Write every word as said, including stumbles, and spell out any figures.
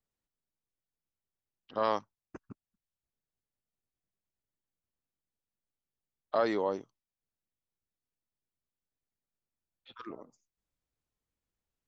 اه. ايوه ايوه. حلو.